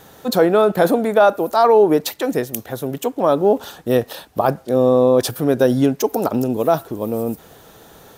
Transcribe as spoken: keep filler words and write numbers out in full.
저희는 배송비가 또 따로 왜 책정되어 있습니다. 배송비 조금 하고 예, 맛, 어, 제품에 대한 이윤 조금 남는 거라 그거는